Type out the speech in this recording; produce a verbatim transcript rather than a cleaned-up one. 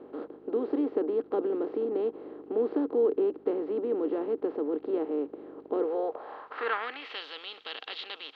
دوسری صدی قبل مسیح نے موسیٰ کو ایک تہذیبی مجاہد تصور کیا ہے اور وہ فرعونی سرزمین پر اجنبی